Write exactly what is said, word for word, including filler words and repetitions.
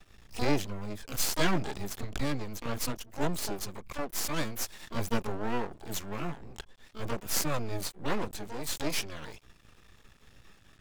Occasionally astounded his companions by such glimpses of occult science as that the world is round, and that the sun is relatively stationary.